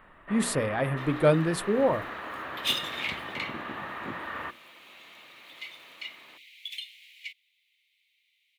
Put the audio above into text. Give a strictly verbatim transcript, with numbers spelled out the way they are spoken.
You say I have begun this war.